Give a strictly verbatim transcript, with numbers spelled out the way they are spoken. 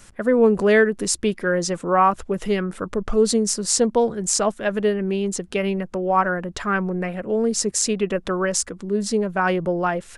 Everyone glared at the speaker as if wroth with him for proposing so simple and self-evident a means of getting at the water at a time when they had only succeeded at the risk of losing a valuable life.